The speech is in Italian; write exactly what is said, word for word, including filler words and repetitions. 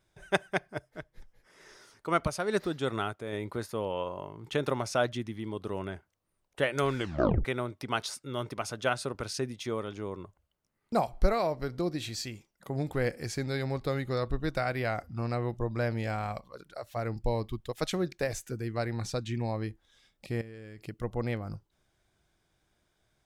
Come passavi le tue giornate in questo centro massaggi di Vimodrone? Cioè, non che non ti, ma- non ti massaggiassero per sedici ore al giorno. No, però per dodici sì. Comunque, essendo io molto amico della proprietaria, non avevo problemi a, a fare un po' tutto. Facevo il test dei vari massaggi nuovi che, che proponevano.